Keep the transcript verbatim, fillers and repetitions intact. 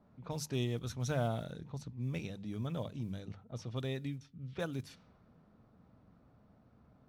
konstig, vad ska man säga, konstigt medium ändå, e-mail. Alltså för det, det är väldigt